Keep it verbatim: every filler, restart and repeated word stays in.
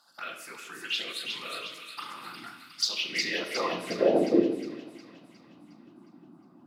Uh, feel free to show some love on social media.